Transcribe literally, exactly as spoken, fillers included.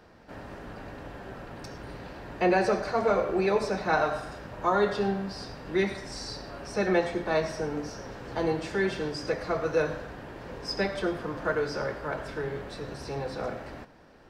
And as I'll cover, we also have origins, rifts, sedimentary basins, and intrusions that cover the spectrum from Proterozoic right through to the Cenozoic.